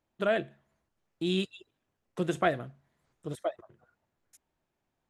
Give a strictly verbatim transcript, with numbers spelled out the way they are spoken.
Contra él. Y contra Spider-Man. Contra Spider-Man.